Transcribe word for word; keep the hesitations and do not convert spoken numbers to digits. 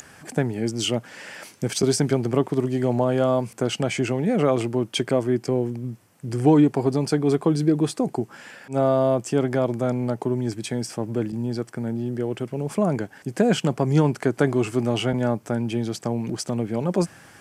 Faktem jest, że w tysiąc dziewięćset czterdziestym piątym roku drugiego maja też nasi żołnierze, aż było ciekawiej, to dwoje pochodzącego z okolic Białegostoku na Tiergarten, na kolumnie zwycięstwa w Berlinie zatknęli biało-czerwoną flagę. I też na pamiątkę tegoż wydarzenia ten dzień został ustanowiony.